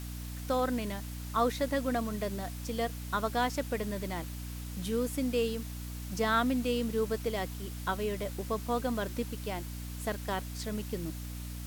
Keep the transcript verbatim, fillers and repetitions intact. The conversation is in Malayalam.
ക്തോർണിന് ഔഷധഗുണമുണ്ടെന്ന് ചിലർ അവകാശപ്പെടുന്നതിനാൽ ജ്യൂസിന്റെയും ജാമിന്റെയും രൂപത്തിലാക്കി അവയുടെ ഉപഭോഗം വർദ്ധിപ്പിക്കാൻ സർക്കാർ ശ്രമിക്കുന്നു.